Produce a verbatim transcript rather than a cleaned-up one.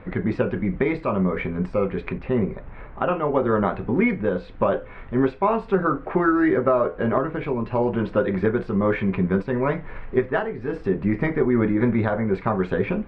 It could be said to be based on emotion instead of just containing it. I don't know whether or not to believe this, but in response to her query about an artificial intelligence that exhibits emotion convincingly, if that existed, do you think that we would even be having this conversation?